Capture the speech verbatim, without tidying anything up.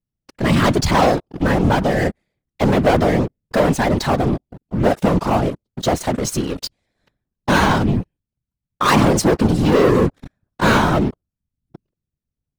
And I had to tell my mother and my brother and go inside and tell them what phone call I just had received. Um, I haven't spoken to you. Um,